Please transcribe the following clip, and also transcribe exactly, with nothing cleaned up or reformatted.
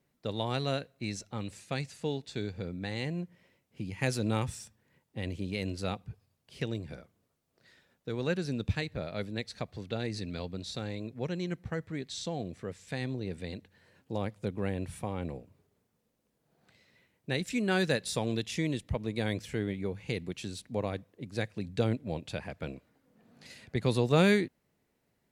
Delilah is unfaithful to her man. He has enough and he ends up killing her. There were letters in the paper over the next couple of days in Melbourne saying, what an inappropriate song for a family event like the grand final. Now, if you know that song, the tune is probably going through your head, which is what I exactly don't want to happen. Because although